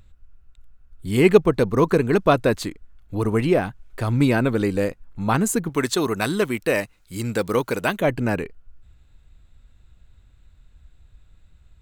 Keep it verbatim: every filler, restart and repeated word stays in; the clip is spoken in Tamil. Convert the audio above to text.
ஏகப்பட்ட புரோக்கருங்கள பாத்தாச்சு, ஒரு வழியா கம்மியான விலையில மனசுக்கு பிடிச்ச ஒரு நல்ல வீட்ட இந்த புரோக்கர் தான் காட்டுனாரு.